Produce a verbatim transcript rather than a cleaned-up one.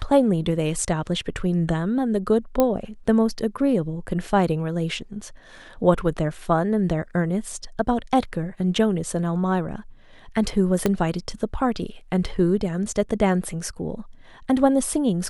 Plainly do they establish between them and the good boy the most agreeable confiding relations, what with their fun and their earnest, about Edgar and Jonas and Elmira, and who was invited to the party, and who danced at the dancing school, and when the singing